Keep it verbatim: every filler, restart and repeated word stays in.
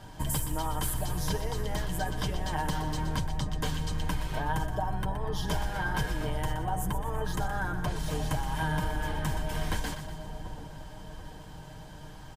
Но скажи мне, зачем это нужно? Невозможно больше ждать.